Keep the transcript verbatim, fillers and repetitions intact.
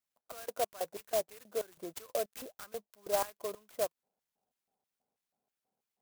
कर कपाती खातीर गरजेच्यो अटी आमी पुराय करूंक शकतात.